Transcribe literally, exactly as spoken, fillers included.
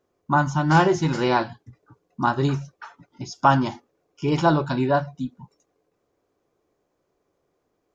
Manzanares el Real, Madrid, España, que es la localidad tipo.